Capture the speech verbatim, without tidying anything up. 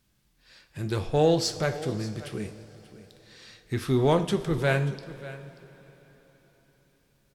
and the whole spectrum in between. If we want to prevent